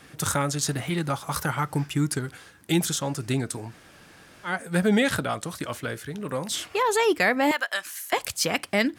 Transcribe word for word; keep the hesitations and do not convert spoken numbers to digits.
te gaan, zit ze de hele dag achter haar computer interessante dingen te doen. Maar we hebben meer gedaan, toch, die aflevering, Laurence? Ja, zeker. We hebben een factcheck en